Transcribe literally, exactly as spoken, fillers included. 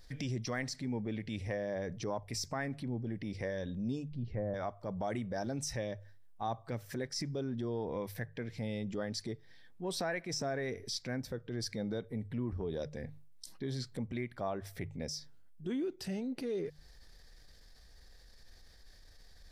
ہے، جوائنٹس کی موبلٹی ہے، جو آپ کے اسپائن کی موبلٹی ہے، نی کی ہے، آپ کا باڈی بیلنس ہے، آپ کا فلیکسیبل جو فیکٹر ہیں جوائنٹس کے، وہ سارے کے سارے اسٹرینتھ فیکٹر اس کے اندر انکلوڈ ہو جاتے ہیں. تو دس is complete called fitness. Do you think